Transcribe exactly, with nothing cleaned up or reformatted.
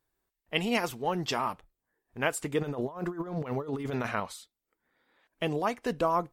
And he has one job, and that's to get in the laundry room when we're leaving the house. And like the dog